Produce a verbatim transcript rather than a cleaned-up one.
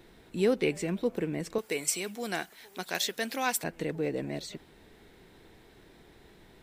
Eu, de exemplu, primesc o pensie bună, măcar și pentru asta trebuie de mers.